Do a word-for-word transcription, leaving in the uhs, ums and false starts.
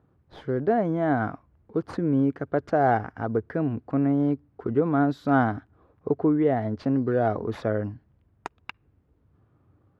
Sradan yi a otumi kɔpɛtaa abakam kon yi kodwo manso a ɔkɔwiee nkyene ber a ɔsɔre no.